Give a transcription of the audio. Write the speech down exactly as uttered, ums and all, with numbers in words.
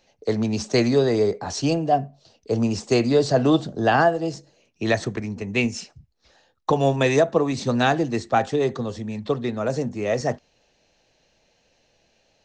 el Ministerio de Hacienda, el Ministerio de Salud, la ADRES y la Superintendencia. Como medida provisional, el despacho de conocimiento ordenó a las entidades